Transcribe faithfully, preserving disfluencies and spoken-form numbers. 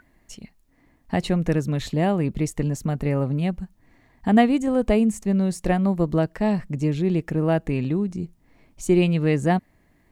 «О чем ты размышляла и пристально смотрела в небо?» Она видела таинственную страну в облаках, где жили крылатые люди, сиреневые замки,